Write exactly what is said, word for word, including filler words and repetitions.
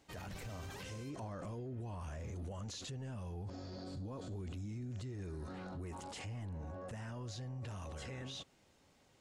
dot com. K R O Y wants to know, what would you do with ten thousand dollars?